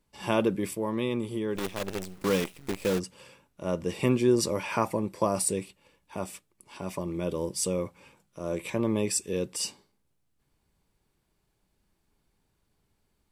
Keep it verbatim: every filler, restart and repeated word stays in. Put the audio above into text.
had it before me, and he already had his break because uh, the hinges are half on plastic, half half on metal, so uh, it kind of makes it